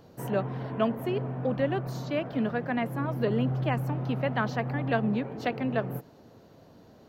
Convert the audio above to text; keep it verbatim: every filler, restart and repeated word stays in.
Donc, tu sais, au-delà du chèque, une reconnaissance de l'implication qui est faite dans chacun de leurs milieux, chacun de leurs